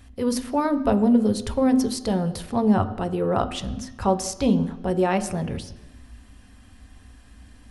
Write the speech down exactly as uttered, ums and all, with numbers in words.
It was formed by one of those torrents of stones flung up by the eruptions, called Sting by the Icelanders.